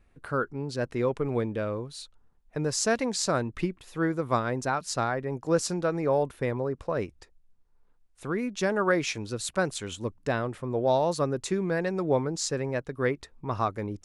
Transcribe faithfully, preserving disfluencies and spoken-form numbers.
curtains at the open windows, and the setting sun peeped through the vines outside and glistened on the old family plate. Three generations of Spencers looked down from the walls on the two men and the woman sitting at the great mahogany